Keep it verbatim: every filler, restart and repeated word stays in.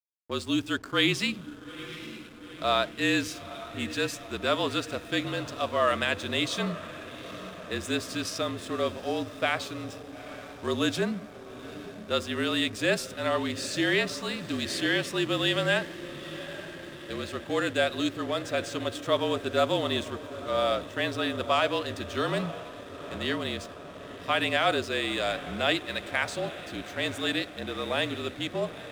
Was Luther crazy? Uh, is he just, the devil is just a figment of our imagination? Is this just some sort of old-fashioned religion? Does he really exist? And are we seriously, do we seriously believe in that? It was recorded that Luther once had so much trouble with the devil when he was uh, translating the Bible into German in the year when he was hiding out as a uh, knight in a castle to translate it into the language of the people.